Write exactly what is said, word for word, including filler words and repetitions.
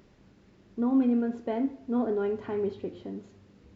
no minimum spend no annoying time restrictions